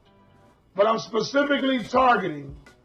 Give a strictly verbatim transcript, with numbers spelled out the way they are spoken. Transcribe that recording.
But I'm specifically targeting